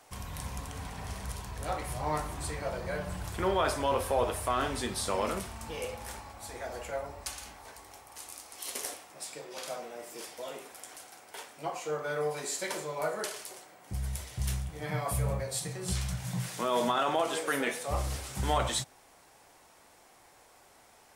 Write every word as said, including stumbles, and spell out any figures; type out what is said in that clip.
That'll be fine. See how they go. You can always modify the foams inside them. Yeah. See how they travel. Let's get a look underneath this body. I'm not sure about all these stickers all over it. You know how I feel about stickers. Well, mate, I might just bring the. I might just.